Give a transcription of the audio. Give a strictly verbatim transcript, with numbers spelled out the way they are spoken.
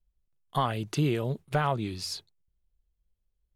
Ideal values.